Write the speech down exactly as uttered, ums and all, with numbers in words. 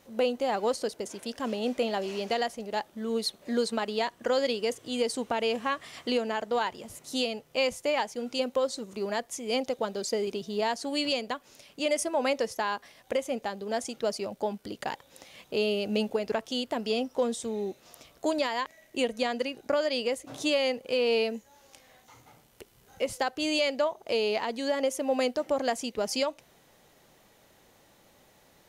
veinte de agosto, específicamente en la vivienda de la señora Luz, Luz María Rodríguez y de su pareja Leonardo Arias, quien este hace un tiempo sufrió un accidente cuando se dirigía a su vivienda y en ese momento está presentando una situación complicada. Eh, me encuentro aquí también con su cuñada Iryandri Rodríguez, quien eh, está pidiendo eh, ayuda en ese momento por la situación.